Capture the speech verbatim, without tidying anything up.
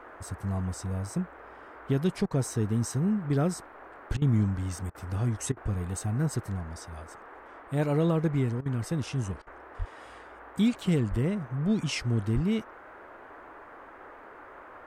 satın alması lazım. Ya da çok az sayıda insanın biraz premium bir hizmeti, daha yüksek parayla senden satın alması lazım. Eğer aralarda bir yere oynarsan işin zor. İlk elde bu iş modeli